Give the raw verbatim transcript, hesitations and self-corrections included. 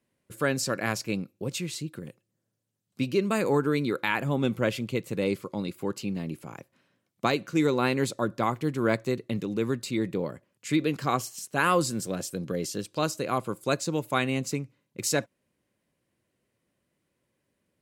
Friends start asking, what's your secret? Begin by ordering your at-home impression kit today for only fourteen ninety-five. Bite Clear aligners are doctor-directed and delivered to your door. Treatment costs thousands less than braces, plus they offer flexible financing, except